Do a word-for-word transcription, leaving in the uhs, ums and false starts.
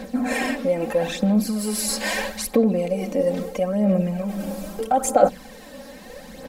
Vienkārši, nu, stulbie lieti, tie lēmumi, nu, atstāt.